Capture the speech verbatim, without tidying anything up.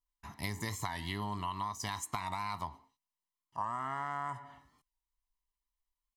Es desayuno, no seas tarado. Ah.